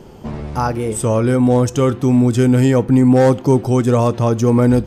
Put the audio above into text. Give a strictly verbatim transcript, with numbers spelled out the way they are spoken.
आगे। साले मास्टर, तुम मुझे नहीं अपनी मौत को खोज रहा था जो मैंने